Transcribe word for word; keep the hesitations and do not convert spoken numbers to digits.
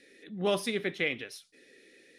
We'll see if it changes.